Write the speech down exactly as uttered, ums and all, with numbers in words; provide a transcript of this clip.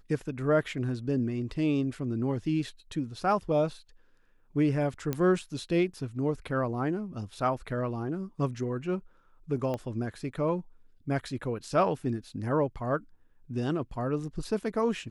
If the direction has been maintained from the northeast to the southwest, we have traversed the states of North Carolina, of South Carolina, of Georgia, the Gulf of Mexico, Mexico itself in its narrow part, then a part of the Pacific Ocean.